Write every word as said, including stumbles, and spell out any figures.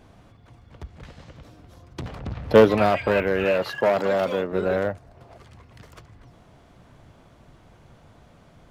There's an operator, yeah, squatted out over there.